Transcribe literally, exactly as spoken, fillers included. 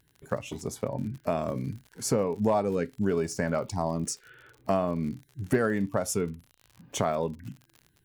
crushes this film. Um, so a lot of like really standout talents. Um, very impressive child